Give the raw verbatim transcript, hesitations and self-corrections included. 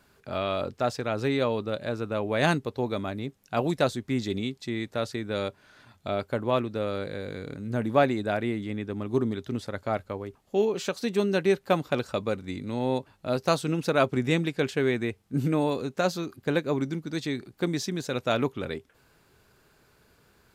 تاسو راځي او د از د ویان په توګه معنی هغه تاسو پیژني چې تاسو د کډوالو د نړیوالي ادارې یعنی د ملګرو ملتونو سره کار کوي خو شخصي ژوند ډیر کم خلک خبر دي نو تاسو نوم سره اپریدیم لیکل شوی دی نو تاسو کله اوریدونکو ته چې کوم سیمه سره تعلق لري